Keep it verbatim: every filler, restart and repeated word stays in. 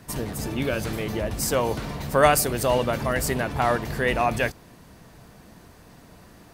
that you guys have made yet. So for us, it was all about harnessing that power to create objects